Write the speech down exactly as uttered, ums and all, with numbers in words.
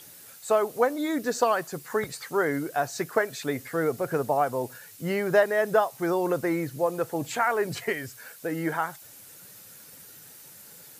So when you decide to preach through, uh, sequentially through a book of the Bible, you then end up with all of these wonderful challenges that you have.